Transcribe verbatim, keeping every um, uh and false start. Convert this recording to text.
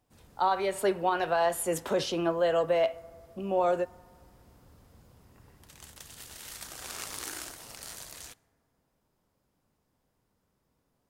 Obviously, one of us is pushing a little bit more than...